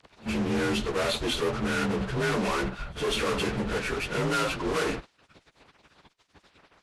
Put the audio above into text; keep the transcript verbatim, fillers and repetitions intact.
engineers, the Raspberry command of the command line to start taking pictures, and that's great.